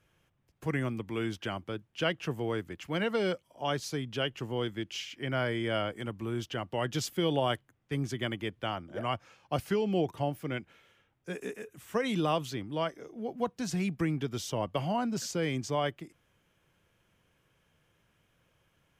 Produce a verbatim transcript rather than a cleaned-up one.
putting on the Blues jumper, Jake Trbojevic. Whenever I see Jake Trbojevic in a uh, in a Blues jumper, I just feel like things are going to get done. Yeah. And I, I feel more confident. Uh, Freddie loves him. Like, what, what does he bring to the side? Behind the scenes, like...